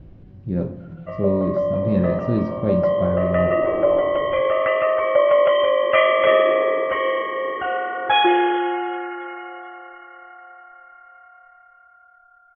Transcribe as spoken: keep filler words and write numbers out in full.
Yep. So it's something like that. So it's quite inspiring.